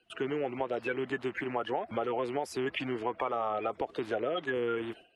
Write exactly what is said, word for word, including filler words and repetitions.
Parce que nous, on demande à dialoguer depuis le mois de juin. Malheureusement, c'est eux qui n'ouvrent pas la, la porte au dialogue. Euh,